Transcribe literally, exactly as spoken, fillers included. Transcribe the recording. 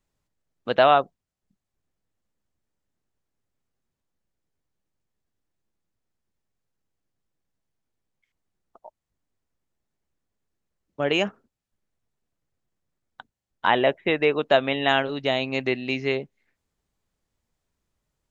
बताओ आप। बढ़िया। अलग से देखो, तमिलनाडु जाएंगे दिल्ली से।